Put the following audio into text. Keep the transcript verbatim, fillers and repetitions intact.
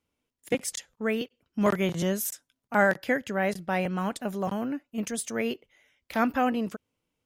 Fixed-rate mortgages are characterized by amount of loan, interest rate, compounding